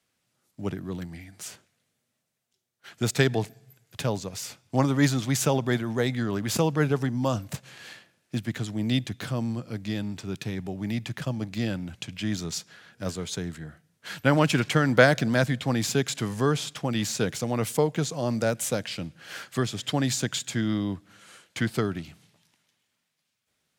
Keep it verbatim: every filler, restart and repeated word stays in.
what it really means. This table tells us, one of the reasons we celebrate it regularly, we celebrate it every month, is because we need to come again to the table. We need to come again to Jesus as our Savior. Now I want you to turn back in Matthew twenty-six to verse twenty-six. I want to focus on that section, verses twenty-six to thirty.